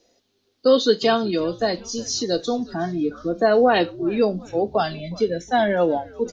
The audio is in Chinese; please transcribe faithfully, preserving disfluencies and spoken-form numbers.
都是将由在机器的中盘里和在外部用喉管连接的散热网不停